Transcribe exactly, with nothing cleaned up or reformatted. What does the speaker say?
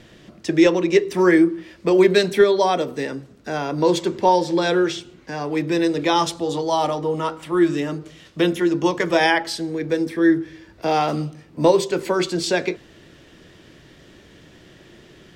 to be able to get through. But we've been through a lot of them. Uh, most of Paul's letters, uh, we've been in the Gospels a lot, although not through them. Been through the book of Acts, and we've been through um, most of First and Second